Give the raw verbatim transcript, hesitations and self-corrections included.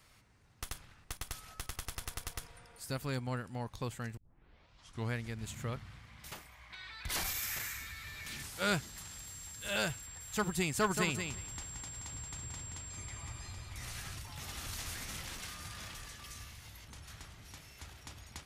It's definitely a more, more close range. Let's go ahead and get in this truck. Uh, uh, serpentine, serpentine. serpentine.